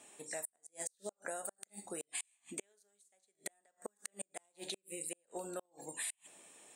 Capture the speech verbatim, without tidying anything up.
e para fazer a sua prova tranquila. Deus hoje está te dando a oportunidade de viver o novo.